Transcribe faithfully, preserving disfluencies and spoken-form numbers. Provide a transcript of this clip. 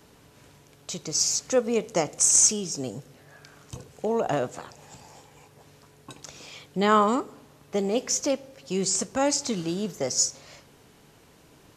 to distribute that seasoning all over. Now, the next step, you're supposed to leave this